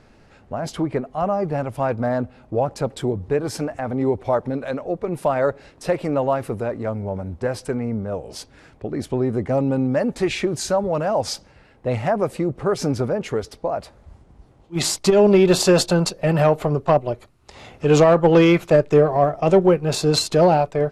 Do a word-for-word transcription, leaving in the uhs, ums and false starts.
Last week, an unidentified man walked up to a Biddison Avenue apartment and opened fire, taking the life of that young woman, Destiny Mills. Police believe the gunman meant to shoot someone else. They have a few persons of interest, but we still need assistance and help from the public. It is our belief that there are other witnesses still out there